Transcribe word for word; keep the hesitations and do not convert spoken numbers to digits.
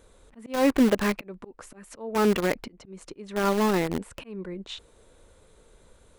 As he opened the packet of books, I saw one directed to Mister Israel Lyons, Cambridge.